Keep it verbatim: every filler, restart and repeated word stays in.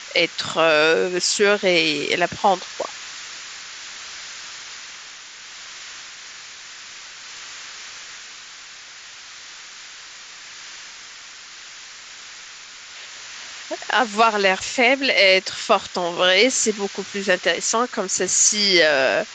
être euh, sûr et, et la prendre, quoi. Avoir l'air faible et être forte en vrai, c'est beaucoup plus intéressant comme ça si... euh,